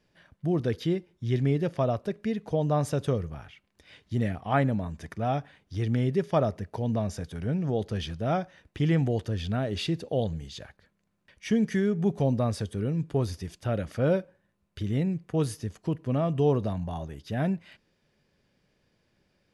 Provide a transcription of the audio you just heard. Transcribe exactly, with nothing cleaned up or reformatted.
Buradaki yirmi yedi faradlık bir kondansatör var. Yine aynı mantıkla yirmi yedi faradlık kondansatörün voltajı da pilin voltajına eşit olmayacak. Çünkü bu kondansatörün pozitif tarafı pilin pozitif kutbuna doğrudan bağlı iken